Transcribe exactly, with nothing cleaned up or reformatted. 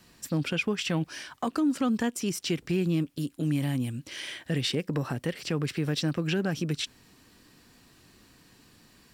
z tą przeszłością, o konfrontacji z cierpieniem i umieraniem. Rysiek, bohater, chciałby śpiewać na pogrzebach i być